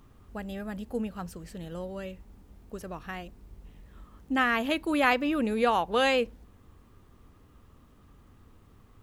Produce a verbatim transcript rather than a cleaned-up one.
วันนี้เป็นวันที่กูมีความสุขที่สุดในโลกเว้ยกูจะบอกให้นายให้กูย้ายไปอยู่นิวยอร์กเว้ย